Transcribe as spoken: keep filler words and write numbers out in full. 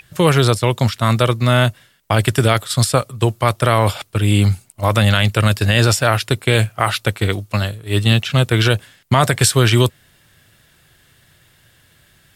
Považujem za celkom štandardné, aj keď teda, ako som sa dopatral pri hľadaní na internete, nie je zase až také, až také úplne jedinečné, takže má také svoje život.